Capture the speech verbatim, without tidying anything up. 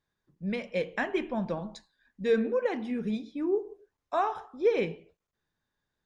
mais est indépendante de Mouladurioù or Yeh.